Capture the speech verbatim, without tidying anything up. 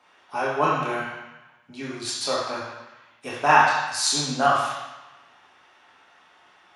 I wonder, mused Circe, if that is soon enough.